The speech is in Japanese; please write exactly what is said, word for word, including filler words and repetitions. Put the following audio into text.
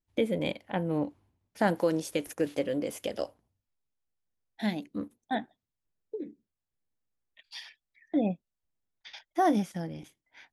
ですね。あの、参考にして作ってるんですけど。はい。うん。あ、うん。そうです。そうですそうです。